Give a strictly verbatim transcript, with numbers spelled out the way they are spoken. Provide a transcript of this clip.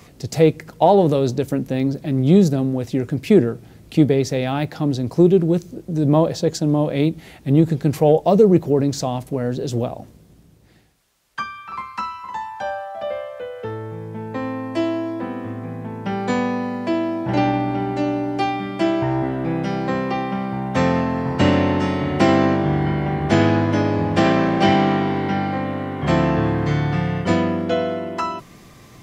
to take all of those different things and use them with your computer. Cubase A I comes included with the M O six and M O eight, and you can control other recording softwares as well.